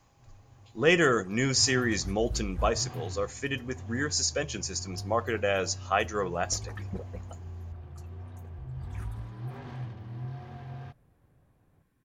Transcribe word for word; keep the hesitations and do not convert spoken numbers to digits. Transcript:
Later new series Moulton bicycles are fitted with rear suspension systems marketed as Hydrolastic.